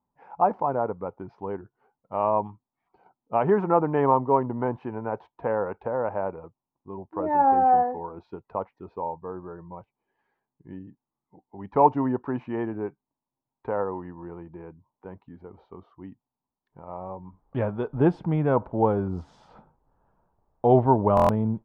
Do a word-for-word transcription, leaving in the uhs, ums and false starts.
I find out about this later. Um, uh, here's another name I'm going to mention, and that's Tara. Tara had a little presentation yeah. for us that touched us all very, very much. We we told you we appreciated it, Tara. We really did. Thank you. That was so sweet. Um, yeah, th- this meetup was overwhelming